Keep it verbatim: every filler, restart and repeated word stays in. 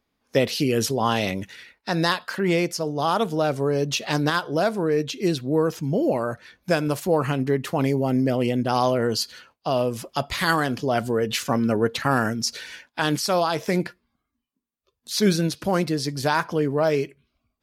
that he is lying. And that creates a lot of leverage, and that leverage is worth more than the four hundred twenty-one million dollars of apparent leverage from the returns. And so I think Susan's point is exactly right.